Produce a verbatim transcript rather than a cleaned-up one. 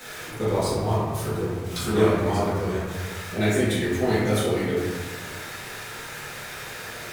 but also one for the for the yeah, exactly. And I think to your point, that's what we do.